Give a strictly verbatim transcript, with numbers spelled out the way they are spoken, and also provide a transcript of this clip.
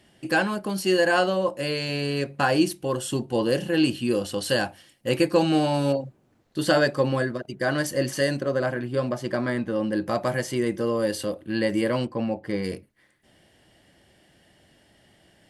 El Vaticano es considerado eh, país por su poder religioso, o sea, es que como tú sabes, como el Vaticano es el centro de la religión básicamente, donde el Papa reside y todo eso, le dieron como que